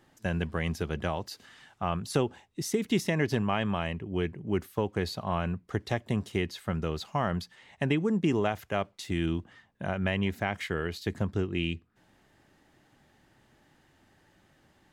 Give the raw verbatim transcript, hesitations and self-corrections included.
than the brains of adults. Um, so safety standards, in my mind, would would focus on protecting kids from those harms, and they wouldn't be left up to uh, manufacturers to completely